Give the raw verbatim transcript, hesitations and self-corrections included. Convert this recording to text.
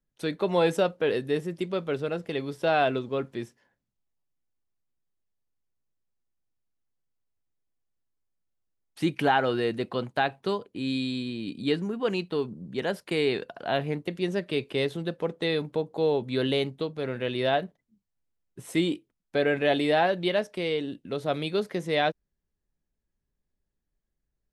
Soy como esa, per- de ese tipo de personas que le gusta los golpes. Sí, claro, de, de contacto y, y es muy bonito. Vieras que la gente piensa que, que es un deporte un poco violento, pero en realidad, sí, pero en realidad vieras que el- los amigos que se hacen